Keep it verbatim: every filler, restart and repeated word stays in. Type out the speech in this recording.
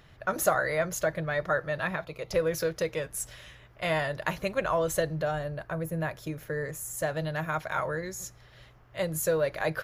I'm sorry, I'm stuck in my apartment. I have to get Taylor Swift tickets. And I think when all is said and done, I was in that queue for seven and a half hours. And so, like, I